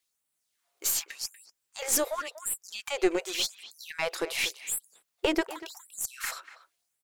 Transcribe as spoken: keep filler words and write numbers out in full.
C plus plus, ils auront la possibilité de modifier les paramètres du fil et de combiner les offres.